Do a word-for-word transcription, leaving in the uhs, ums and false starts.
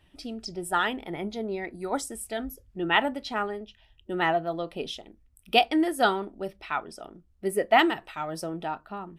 Team to design and engineer your systems, no matter the challenge, no matter the location. Get in the zone with PowerZone. Visit them at power zone dot com.